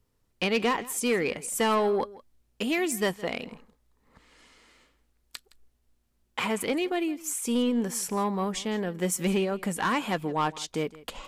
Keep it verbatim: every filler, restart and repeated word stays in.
And it got serious. So here's the thing. Has anybody seen the slow motion of this video? Because I have watched it